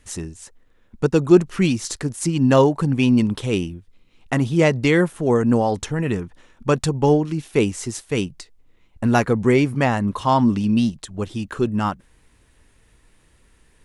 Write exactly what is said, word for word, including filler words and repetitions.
But the good priest could see no convenient cave, and he had therefore no alternative but to boldly face his fate, and like a brave man calmly meet what he could not